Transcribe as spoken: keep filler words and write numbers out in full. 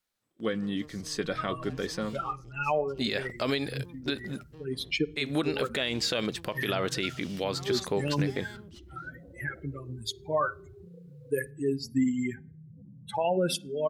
when you consider how good they sound. Yeah, I mean, the, the, it wouldn't have gained so much popularity if it was just cork sniffing. It happened on this park that is the tallest water